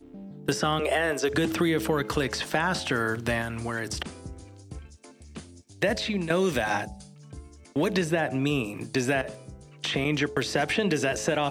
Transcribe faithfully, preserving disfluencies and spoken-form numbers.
The song ends a good three or four clicks faster than where it's... That you know that, what does that mean? Does that change your perception? Does that set off